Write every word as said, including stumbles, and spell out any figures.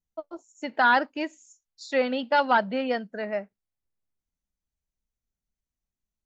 तो सितार किस श्रेणी का वाद्य यंत्र है?